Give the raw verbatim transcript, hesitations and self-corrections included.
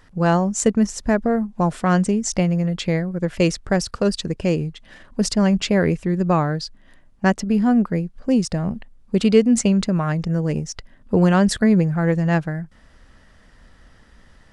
"Well," said Missus Pepper, while Phronsie, standing in a chair with her face pressed close to the cage, was telling Cherry through the bars, "Not to be hungry, please don't," which he didn't seem to mind in the least, but went on screaming harder than ever.